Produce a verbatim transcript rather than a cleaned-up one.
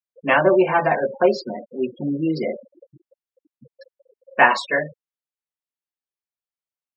Now that we have that replacement, we can use it faster,